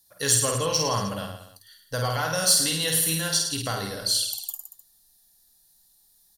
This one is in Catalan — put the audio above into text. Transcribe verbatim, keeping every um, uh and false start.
És verdós o ambre, de vegades línies fines i pàl·lides.